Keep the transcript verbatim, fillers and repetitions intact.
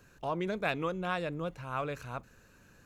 อ๋อมีตั้งแต่นวดหน้ายันนวดเท้าเลยครับ